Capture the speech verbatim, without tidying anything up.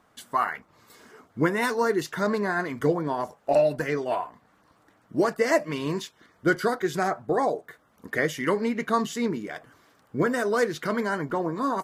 It's fine. When that light is coming on and going off all day long, what that means, the truck is not broke. Okay, so you don't need to come see me yet. When that light is coming on and going off,